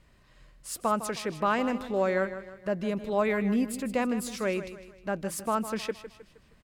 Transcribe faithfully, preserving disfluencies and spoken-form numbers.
Sponsorship by an employer, that the employer needs to demonstrate that the sponsorship